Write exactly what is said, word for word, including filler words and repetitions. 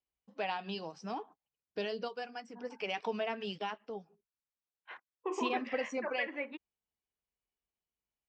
Superamigos, ¿no? Pero el Doberman siempre se quería comer a mi gato. Siempre, Lo siempre. perseguí.